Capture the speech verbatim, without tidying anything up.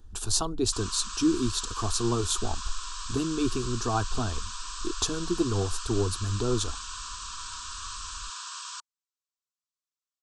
For some distance due east across a low swamp, then meeting the dry plain, it turned to the north towards Mendoza.